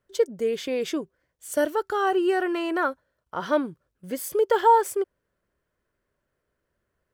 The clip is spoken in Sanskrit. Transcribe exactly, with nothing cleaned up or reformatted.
केषुचित् देशेषु सर्वकारीयर्णेन अहं विस्मितः अस्मि।